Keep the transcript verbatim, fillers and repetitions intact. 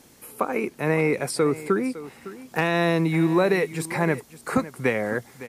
fight, N A S O three, and you let it just kind of cook there,